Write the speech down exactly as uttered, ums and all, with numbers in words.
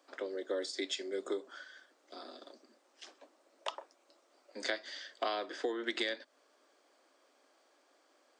in regards to Ichimoku. Um, okay, uh, before we begin,